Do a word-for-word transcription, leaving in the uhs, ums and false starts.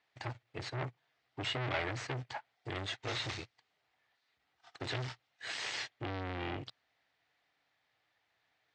그래서 구십 마이너스 타 이런 식으로 하시겠다. 그죠? 음,